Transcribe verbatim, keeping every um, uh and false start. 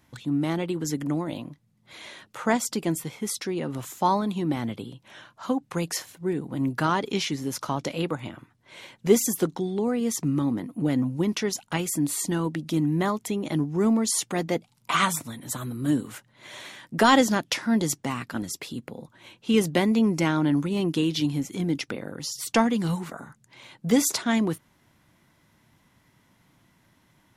humanity was ignoring. Pressed against the history of a fallen humanity, hope breaks through when God issues this call to Abraham. This is the glorious moment when winter's ice and snow begin melting and rumors spread that Aslan is on the move. God has not turned his back on his people. He is bending down and re-engaging his image bearers, starting over. This time with